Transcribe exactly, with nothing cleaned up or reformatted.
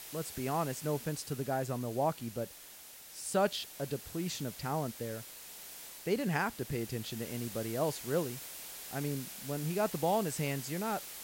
let's be honest, no offense to the guys on Milwaukee, but such a depletion of talent there. They didn't have to pay attention to anybody else, really. I mean, when he got the ball in his hands, you're not